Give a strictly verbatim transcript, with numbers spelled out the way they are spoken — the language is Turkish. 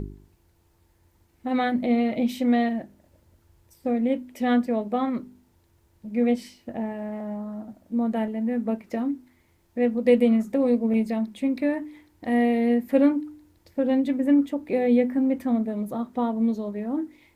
Hemen e, eşime söyleyip Trendyol'dan güveç e, modellerine bakacağım. Ve bu dediğinizde uygulayacağım. Çünkü e, fırın fırıncı bizim çok e, yakın bir tanıdığımız, ahbabımız oluyor.